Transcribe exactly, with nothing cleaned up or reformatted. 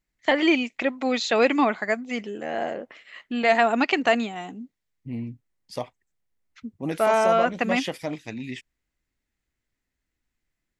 خلي الكريب والشاورما والحاجات دي ل- لأماكن تانية يعني. مم. صح. ونتفسح بقى، فتمام. نتمشى في خان الخليلي.